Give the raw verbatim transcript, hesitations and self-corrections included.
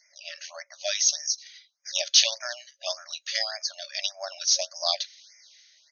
Android devices. If you have children, elderly parents, or know anyone with psychological